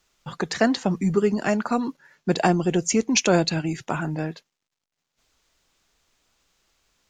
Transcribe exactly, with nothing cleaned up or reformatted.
noch getrennt vom übrigen Einkommen mit einem reduzierten Steuertarif behandelt.